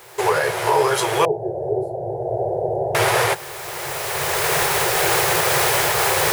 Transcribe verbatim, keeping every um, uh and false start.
away. Oh, there's a little